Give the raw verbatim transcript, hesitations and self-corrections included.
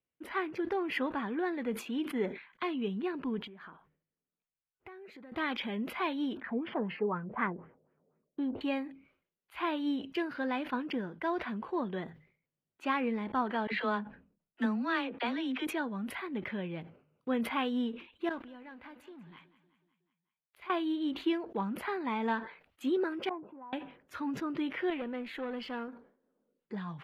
灿就动手把乱了的棋子按原样布置好。当时的大臣蔡邕很赏识王粲。一天，蔡邕正和来访者高谈阔论，家人来报告说，门外来了一个叫王粲的客人，问蔡邕要不要让他进来。蔡邕一听王粲来了，急忙站起来，匆匆对客人们说了声：“老